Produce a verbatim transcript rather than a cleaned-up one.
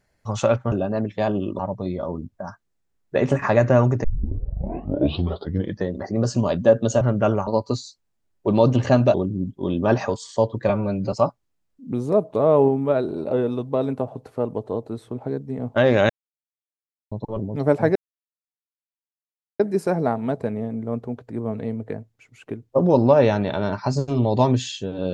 الخصائص اللي هنعمل فيها العربيه او البتاع. بقيه الحاجات ممكن احنا محتاجين ايه تاني؟ محتاجين بس المعدات، مثلا ده البطاطس والمواد الخام بقى وال- والملح والصوصات والكلام من ده، صح؟ بالظبط اه، وبقى ال- الاطباق اللي انت هتحط فيها البطاطس والحاجات دي اه. ايوه، ايوه. يعتبر الموضوع فالحاجات دي سهلة عامة يعني، لو انت ممكن تجيبها من اي مكان مش مشكلة. طب والله يعني انا حاسس ان الموضوع مش